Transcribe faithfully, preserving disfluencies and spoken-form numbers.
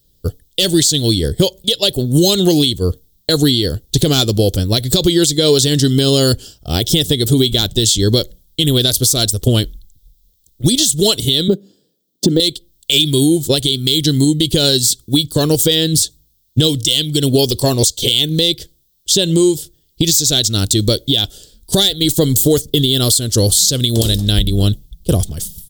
every single year. He'll get like one reliever every year to come out of the bullpen. Like a couple years ago, it was Andrew Miller. Uh, I can't think of who he got this year, but anyway, that's besides the point. We just want him to make a move, like a major move, because we Cardinal fans know damn good and well the Cardinals can make said move. He just decides not to. But yeah, cry at me from fourth in the N L Central, seventy-one and ninety-one. Get off my